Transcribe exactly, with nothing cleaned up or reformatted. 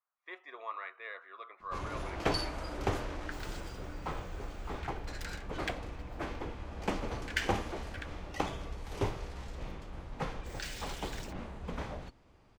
fifty to one right there if you're looking for a real winning.